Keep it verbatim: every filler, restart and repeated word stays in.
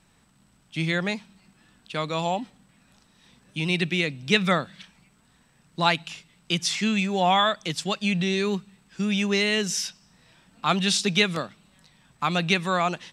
Did you hear me? Did y'all go home? You need to be a giver. Like, it's who you are. It's what you do, who you is. I'm just a giver. I'm a giver on